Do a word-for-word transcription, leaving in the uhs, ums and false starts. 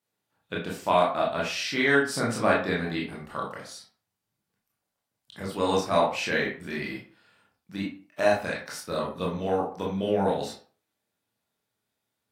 a, defi- a shared sense of identity and purpose, as well as help shape the the ethics, the the mor- the morals